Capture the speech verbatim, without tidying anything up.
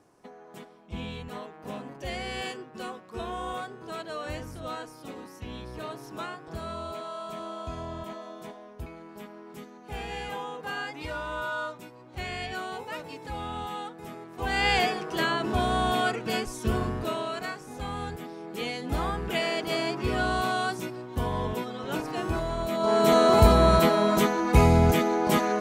Y no contento con todo eso a sus hijos mató. Jehová dio, Jehová quitó, fue el clamor de su corazón, y el nombre de Dios oh, no blasfemó.